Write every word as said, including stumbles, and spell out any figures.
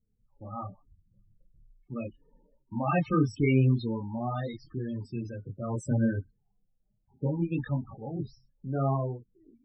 Wow. Like, my first games or my experiences at the Bell Center don't even come close. No.